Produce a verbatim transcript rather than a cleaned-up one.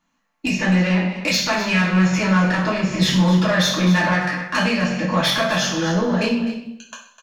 Izan ere, Espainiar nazional-katolizismo ultraeskuindarrak adierazteko askatasuna du, bai?